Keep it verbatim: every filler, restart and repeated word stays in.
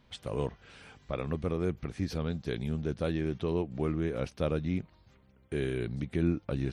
devastador. Para no perder precisamente ni un detalle de todo, vuelve a estar allí eh, Mikel